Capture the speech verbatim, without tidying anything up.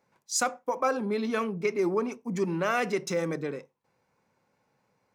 sappo ɓal million geɗe woni ujunnaaje temedere